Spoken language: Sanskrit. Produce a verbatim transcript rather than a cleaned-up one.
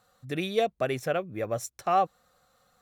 द्रीयपरिसरव्यवस्था